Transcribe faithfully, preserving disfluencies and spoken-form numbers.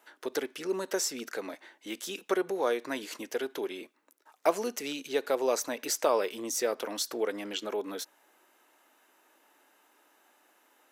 потерпілими та свідками, які перебувають на їхній території. А в Литві, яка, власне, і стала ініціатором створення міжнародної